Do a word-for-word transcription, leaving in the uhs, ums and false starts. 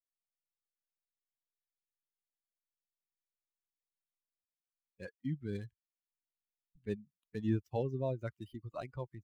Ja, übel. Wenn wenn die zu Hause war und sagte: „Ich gehe kurz einkaufen“, ich